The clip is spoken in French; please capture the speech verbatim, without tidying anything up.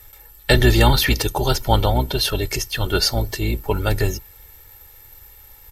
Elle devient ensuite correspondante sur les questions de santé pour le magazine.